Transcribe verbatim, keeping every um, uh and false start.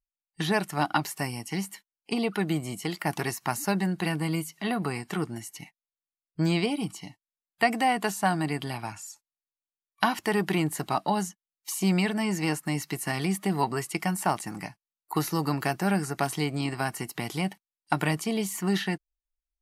Жертва обстоятельств или победитель, который способен преодолеть любые трудности. Не верите? Тогда это саммари для вас. Авторы принципа ОЗ — всемирно известные специалисты в области консалтинга, к услугам которых за последние двадцать пять лет обратились свыше